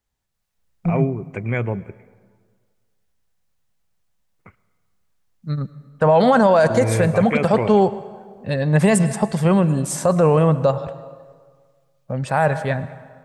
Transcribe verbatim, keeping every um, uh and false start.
مم. او تجميع دمبل. مم. طب عموما هو كتف انت وبعد ممكن كده تراي. تحطه، ان في ناس بتحطه في يوم الصدر ويوم الظهر، فمش عارف يعني.